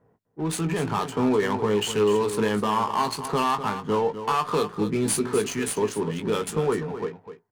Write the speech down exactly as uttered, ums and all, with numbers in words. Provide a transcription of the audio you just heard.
乌斯片塔村委员会是俄罗斯联邦阿斯特拉罕州阿赫图宾斯克区所属的一个村委员会。